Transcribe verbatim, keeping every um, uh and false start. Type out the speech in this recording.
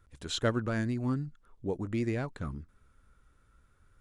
If discovered by anyone, what would be the outcome?